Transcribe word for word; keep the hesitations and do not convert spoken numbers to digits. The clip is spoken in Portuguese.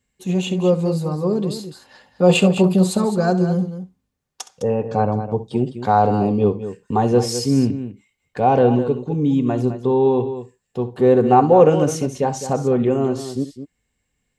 Tu já chegou a ver os valores? Eu achei um pouquinho salgado, né? É, cara, é um pouquinho caro, né, meu? Mas assim, cara, eu nunca comi, mas eu tô, tô querendo, namorando assim, esse assado olhando assim.